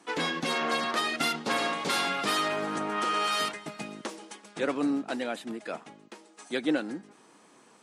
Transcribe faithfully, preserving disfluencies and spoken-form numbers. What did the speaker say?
여러분 안녕하십니까? 여기는